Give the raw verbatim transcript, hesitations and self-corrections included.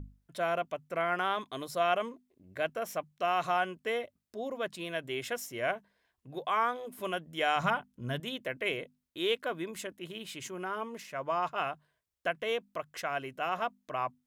समाचारपत्राणाम् अनुसारं गतसप्ताहान्ते पूर्वचीनदेशस्य गुआङ्गफुनद्याः नदीतटे एकविंशतिः शिशूनां शवाः तटे प्रक्षालिताः प्राप्ताः।